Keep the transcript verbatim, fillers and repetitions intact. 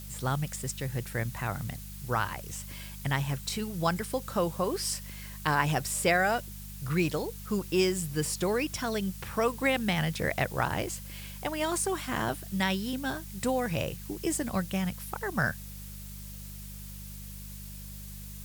Islamic Sisterhood for Empowerment, RISE. And I have two wonderful co-hosts. Uh, I have Sarah Greedle, who is the Storytelling Program Manager at RISE. And we also have Naima Dorhe, who is an organic farmer.